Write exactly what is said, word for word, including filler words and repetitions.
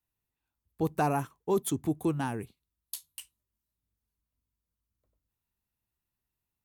pụtara otu puku narị.